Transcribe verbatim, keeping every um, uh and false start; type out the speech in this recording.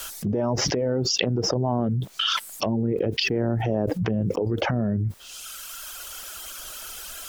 Downstairs in the salon, only a chair had been overturned.